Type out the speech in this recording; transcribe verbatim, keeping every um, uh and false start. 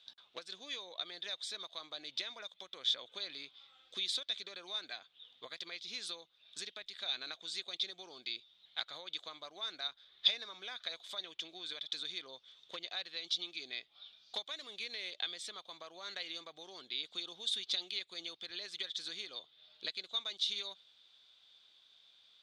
Waziri huyo ameendelea kusema kwamba ni jambo la kupotosha ukweli kuisota kidole Rwanda wakati maiti hizo zilipatikana na kuzikwa nchini Burundi. Akahoji kwamba Rwanda haina mamlaka ya kufanya uchunguzi wa tatizo hilo kwenye ardhi ya nchi nyingine. Kwa upande mwingine amesema kwamba Rwanda iliomba Burundi kuiruhusu ichangie kwenye upelelezi juu ya tatizo hilo, lakini kwamba nchi hiyo